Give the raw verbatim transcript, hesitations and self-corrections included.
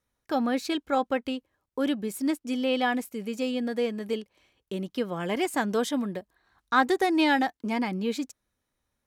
Commercial property ഒരു business ജില്ലയിലാണ് സ്ഥിതിചെയ്യുന്നത് എന്നതിൽ എനിക്ക് വളരെ സന്തോഷമുണ്ട്; അതുതന്നെയാണ് ഞാൻ അന്വേഷിച്ചതും.